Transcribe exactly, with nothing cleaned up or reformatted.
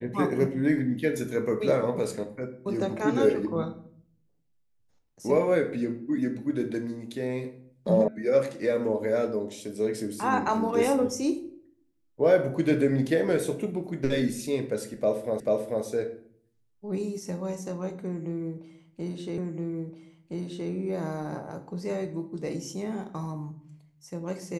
Répl- Ouais. République dominicaine, c'est très populaire, Oui. hein, parce qu'en fait, il y a Punta beaucoup Cana, je de... crois. Ouais, C'est... ouais, puis il y a beaucoup, il y a beaucoup de Dominicains en Mhm. New York et à Montréal, donc je te dirais que c'est aussi Ah, une, à une Montréal destination. aussi? Ouais, beaucoup de Dominicains, mais surtout beaucoup d'Haïtiens, parce qu'ils parlent français, parlent français. Oui, c'est vrai, c'est vrai que le, et j'ai eu le, et j'ai eu à, à causer avec beaucoup d'Haïtiens. Hum, c'est vrai que c'est